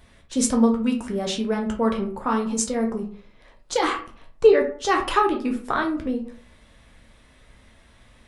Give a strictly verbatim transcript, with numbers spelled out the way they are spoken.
She stumbled weakly as she ran toward him, crying hysterically, "Jack! Dear Jack, how did you find me?"